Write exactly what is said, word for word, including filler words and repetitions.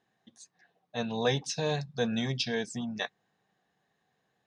and later the New Jersey Nets.